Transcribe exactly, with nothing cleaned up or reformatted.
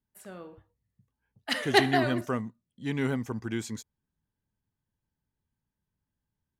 So, because you knew him was... from you knew him from producing.